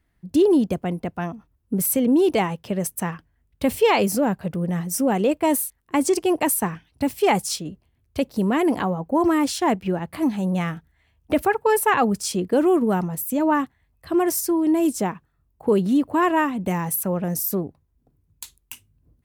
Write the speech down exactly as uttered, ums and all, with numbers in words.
addini daban-daban, Musulmi da Kirista. Tafiya zuwa Kaduna zuwa Legas a jirgin ƙasa tafiya ce ta kimanin awa goma sha biyu a kan hanya. Da farko za a wuce garuruwa masu yawa kamar su Niger, Kogi, Kwara da sauransu.